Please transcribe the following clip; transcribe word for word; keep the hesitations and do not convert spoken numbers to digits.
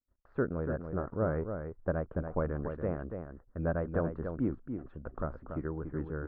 Certainly that's not right, that I can quite understand, and that I don't dispute, answered the prosecutor with reserve.